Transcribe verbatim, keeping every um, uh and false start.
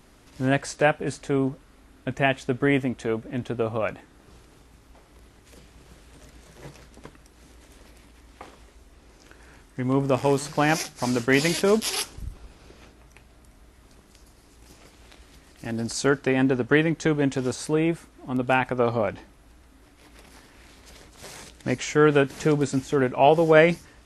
The next step is to attach the breathing tube into the hood. Remove the hose clamp from the breathing tube and insert the end of the breathing tube into the sleeve on the back of the hood. Make sure the tube is inserted all the way